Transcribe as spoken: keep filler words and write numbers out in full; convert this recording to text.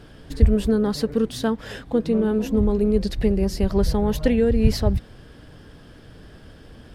Em termos na nossa produção, continuamos numa linha de dependência em relação ao exterior e isso, obviamente,